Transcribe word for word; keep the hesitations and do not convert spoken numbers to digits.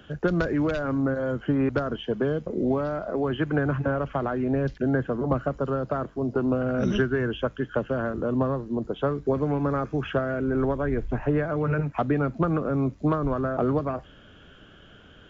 تم إيواءهم في دار الشباب، وواجبنا نحن رفع العينات للناس هذوما، خاطر تعرفوا أنتم الجزائر الشقيقة فيها المرض المنتشر وهذوما ما نعرفوش الوضعية الصحية. أولا حبينا نطمنوا على الوضع